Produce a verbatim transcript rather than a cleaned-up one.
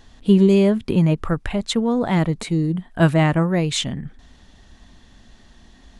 He lived in a perpetual attitude of adoration.